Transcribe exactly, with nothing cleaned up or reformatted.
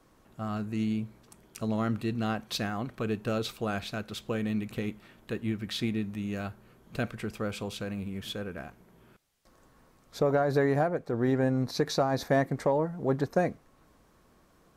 uh, the alarm did not sound, but it does flash that display to indicate that you've exceeded the uh, temperature threshold setting you set it at. So guys, there you have it, the Reven six size fan controller. What'd you think?